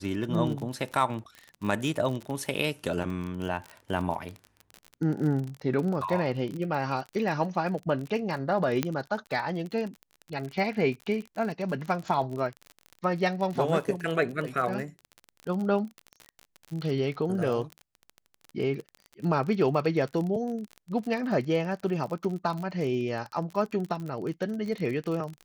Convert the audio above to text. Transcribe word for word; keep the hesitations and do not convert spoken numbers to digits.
gì lưng ông Ừm. cũng sẽ cong, mà đít ông cũng sẽ, kiểu, làm là là mỏi. Ừm, ừm, thì đúng rồi, cái Đó. này thì nhưng mà họ ý là hổng phải một mình cái ngành đó bị, nhưng mà tất cả những cái ngành khác thì cái đó là cái bệnh văn phòng rồi, và dân văn Đúng phòng nói rồi, cái chung căn bệnh văn bị cái phòng đó. ấy. Đúng, đúng, ừm, thì vậy cũng được. Đó. Vậy mà ví dụ mà bây giờ tôi muốn rút ngắn thời gian á, tôi đi học ở trung tâm á thì, à, ông có trung tâm nào uy tín để giới thiệu cho tôi hông?